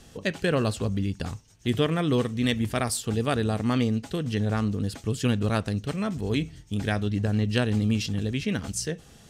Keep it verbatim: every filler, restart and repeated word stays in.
è però la sua abilità. Ritorno all'ordine vi farà sollevare l'armamento generando un'esplosione dorata intorno a voi in grado di danneggiare i nemici nelle vicinanze